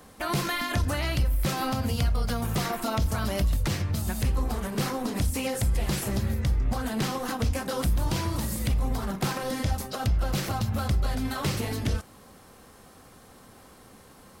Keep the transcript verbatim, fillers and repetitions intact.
No matter where you're from, the apple don't fall far from it. Now people wanna know when they see us dancing, wanna know how we got those moves. People wanna bottle it up, up, up, up, up, but no can do.